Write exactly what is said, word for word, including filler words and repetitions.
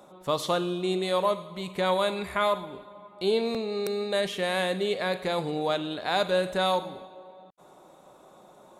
فصل لربك وانحر إن شانئك هو الأبتر.